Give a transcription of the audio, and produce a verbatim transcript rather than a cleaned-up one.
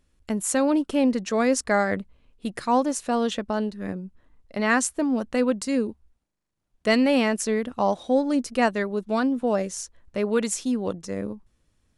And so when he came to Joyous-Gard, he called his fellowship unto him, and asked them what they would do. Then they answered, all wholly together with one voice, they would as he would do.